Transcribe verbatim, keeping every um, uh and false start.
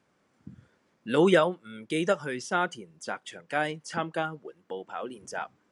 老友唔記得去沙田澤祥街參加緩步跑練習